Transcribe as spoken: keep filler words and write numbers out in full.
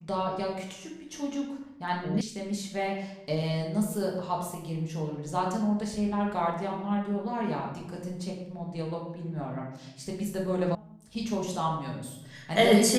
Da ya küçücük bir çocuk yani ne işlemiş ve e, nasıl hapse girmiş olabilir? Zaten orada şeyler gardiyanlar diyorlar ya dikkatini çektim o diyalog bilmiyorum. İşte biz de böyle hiç hoşlanmıyoruz. Hani Evet, demek